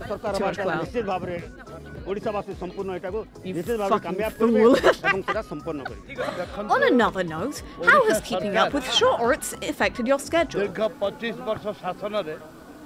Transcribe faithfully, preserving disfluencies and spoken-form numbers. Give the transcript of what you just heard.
सरकार निश्चित भाव में ओडिशावासी संपूर्ण एटाको निश्चित भाव कामयाब करबे एवं सेटा संपन्न करबे। On another note, how has keeping up with shorts affected your schedule? दीर्घ पच्चीस वर्ष शासन रे